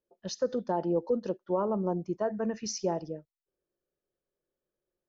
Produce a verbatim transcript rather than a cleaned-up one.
estatutari o contractual amb l'entitat beneficiària.